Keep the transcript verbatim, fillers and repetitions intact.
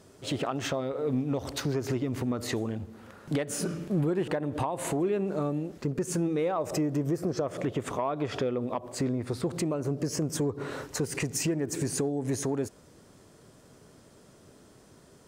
Ich anschaue noch zusätzliche Informationen. Jetzt würde ich gerne ein paar Folien, ähm, die ein bisschen mehr auf die, die wissenschaftliche Fragestellung abzielen. Ich versuche die mal so ein bisschen zu, zu skizzieren, jetzt wieso, wieso das